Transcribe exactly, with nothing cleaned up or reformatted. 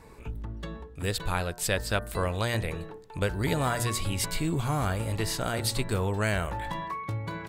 This pilot sets up for a landing, but realizes he's too high and decides to go around.